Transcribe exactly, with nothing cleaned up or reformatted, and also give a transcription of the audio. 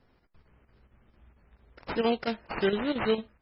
Пчелка, жу-жу-жу.